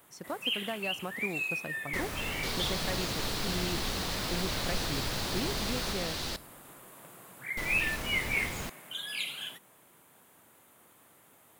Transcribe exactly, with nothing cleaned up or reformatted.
Ситуация, когда я смотрю на своих подруг, на своих ровесниц, и у них в России, у них дети...